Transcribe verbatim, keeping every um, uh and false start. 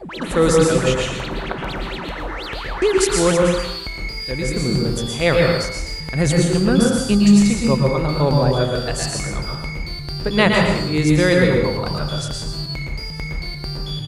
Frozen ocean. He explores, studies the movements of herons, and has written a most interesting book on the home life of an Eskimo. But naturally, he is very little home life of us.